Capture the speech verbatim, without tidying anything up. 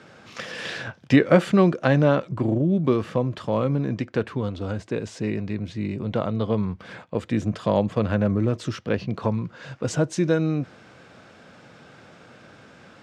Die Öffnung einer Grube vom Träumen in Diktaturen, so heißt der Essay, in dem Sie unter anderem auf diesen Traum von Heiner Müller zu sprechen kommen. Was hat Sie denn